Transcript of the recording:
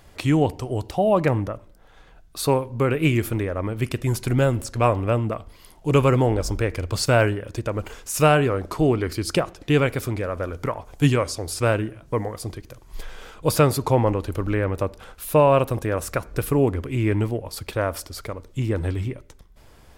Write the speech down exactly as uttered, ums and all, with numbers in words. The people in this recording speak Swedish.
Kyoto-åtaganden så började E U fundera med vilket instrument ska vi använda. Och då var det många som pekade på Sverige. Titta, men Sverige har en koldioxidskatt. Det verkar fungera väldigt bra. Vi gör som Sverige, var det många som tyckte. Och sen så kom man då till problemet att för att hantera skattefrågor på E U-nivå så krävs det så kallad enhällighet.